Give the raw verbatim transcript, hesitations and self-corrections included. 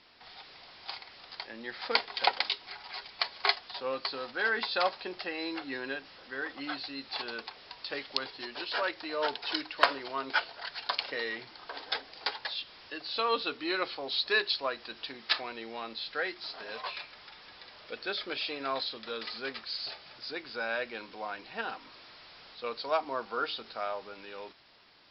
and your foot pedal. So it's a very self-contained unit, very easy to take with you, just like the old two twenty-one K. It sews a beautiful stitch like the two twenty-one straight stitch, but this machine also does zig zigzag and blind hem. So it's a lot more versatile than the old